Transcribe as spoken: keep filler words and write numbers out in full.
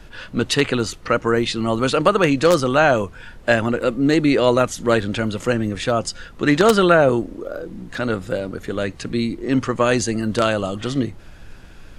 meticulous preparation and all the rest. And by the way, he does allow, uh, when, uh, maybe all that's right in terms of framing of shots, but he does allow uh, kind of, uh, if you like, to be improvising in dialogue, doesn't he?